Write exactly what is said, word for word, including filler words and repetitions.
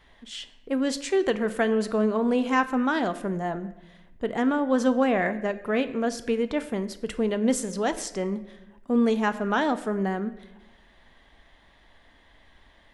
It was true that her friend was going only half a mile from them, but Emma was aware that great must be the difference between a Missus Weston, only half a mile from them,